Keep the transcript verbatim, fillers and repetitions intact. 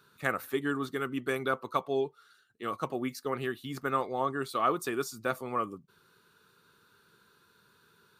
kind of figured was going to be banged up a couple, you know, a couple weeks going here. He's been out longer. So I would say this is definitely one of the